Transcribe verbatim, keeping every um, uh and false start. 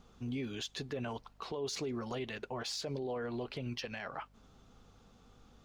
used to denote closely related or similar-looking genera.